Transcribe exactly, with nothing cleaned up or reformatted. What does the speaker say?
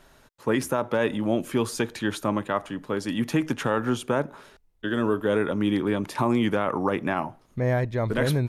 place that bet. You won't feel sick to your stomach after you place it. You take the Chargers bet, you're going to regret it immediately. I'm telling you that right now. May I jump next... in and